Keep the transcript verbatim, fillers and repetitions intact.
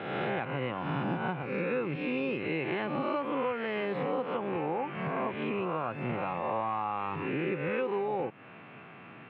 역시 수컷벌레 수컷 정도 길인 것 같습니다. 와, 이 물려도